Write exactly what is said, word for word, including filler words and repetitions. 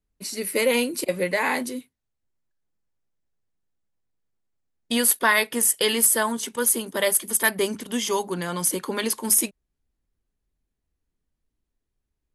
Diferente, é verdade. E os parques, eles são tipo assim, parece que você tá dentro do jogo, né? Eu não sei como eles conseguem.